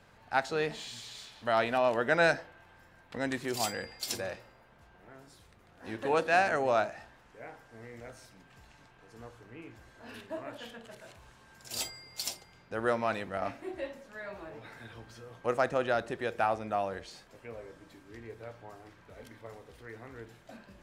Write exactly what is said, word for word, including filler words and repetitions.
Actually, bro, you know what? We're gonna we're gonna do two hundred today. You cool with that or what? Yeah, I mean that's that's enough for me. Not much. Yeah. They're real money, bro. It's real money. I hope so. What if I told you I'd tip you a thousand dollars? I feel like I'd be too greedy at that point. I'd be fine with the three hundred.